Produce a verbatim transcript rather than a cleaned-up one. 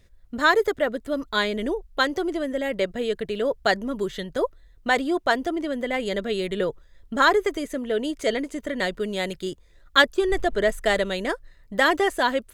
భారత ప్రభుత్వం ఆయనను పంతొమ్మిది వందల డబ్బై ఒకటిలో పద్మభూషణ్తో మరియు పంతొమ్మిది వందల ఎనభై ఏడులో భారతదేశంలోని చలనచిత్ర నైపుణ్యానికి అత్యున్నత పురస్కారమైన దాదాసాహెబ్